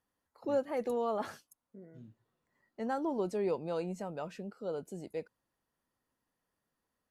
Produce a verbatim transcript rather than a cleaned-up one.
哭的太多了。嗯，那露露就是有没有印象比较深刻的自己被